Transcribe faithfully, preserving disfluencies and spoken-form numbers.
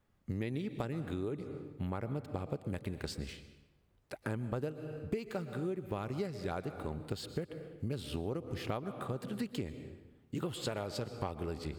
مےٚ نِیہِ پنٕنۍ گٲڑۍ مرمت باپت میکینکس نش تہٕ امہ بدل بیٚیہ کانٛہہ گٲڑۍ واریاہ زیادٕ قۭمتس پیٹھ مےٚ زورٕ پُشراونہٕ خٲطرٕ نہٕ کینٛہہ۔ یہ گوٚو سراسر پاگلٲزی!